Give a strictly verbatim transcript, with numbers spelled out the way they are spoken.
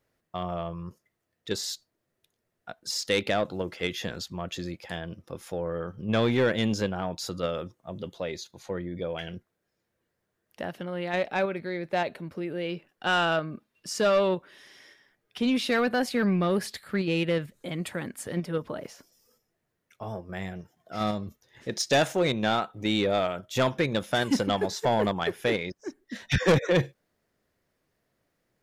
Um, just stake out the location as much as you can before. Know your ins and outs of the of the place before you go in. Definitely, I I would agree with that completely. Um, so, can you share with us your most creative entrance into a place? Oh man, um, it's definitely not the uh, jumping the fence and almost falling on my face.